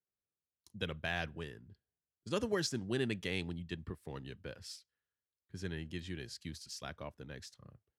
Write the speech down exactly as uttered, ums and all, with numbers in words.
than a bad win. There's nothing worse than winning a game when you didn't perform your best, because then it gives you an excuse to slack off the next time.